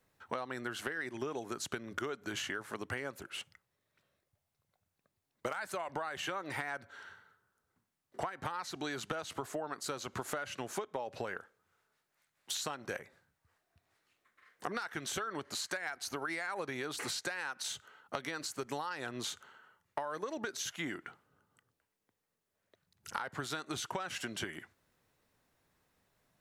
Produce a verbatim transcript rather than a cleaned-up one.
Well, I mean, there's very little that's been good this year for the Panthers. But I thought Bryce Young had quite possibly his best performance as a professional football player Sunday. I'm not concerned with the stats. The reality is the stats against the Lions are a little bit skewed. I present this question to you.